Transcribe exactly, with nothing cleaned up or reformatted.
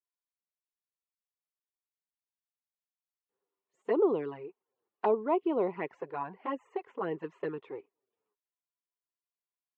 Similarly, a regular hexagon has six lines of symmetry.